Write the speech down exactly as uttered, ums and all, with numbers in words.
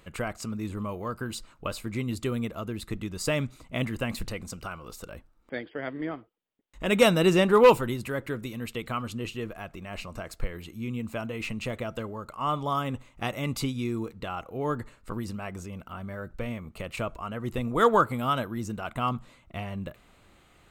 attract some of these remote workers. West Virginia's doing it. Others could do the same. Andrew, thanks for taking some time with us today. Thanks for having me on. And again, that is Andrew Wilford. He's director of the Interstate Commerce Initiative at the National Taxpayers Union Foundation. Check out their work online at N T U dot org. For Reason Magazine, I'm Eric Boehm. Catch up on everything we're working on at reason dot com. And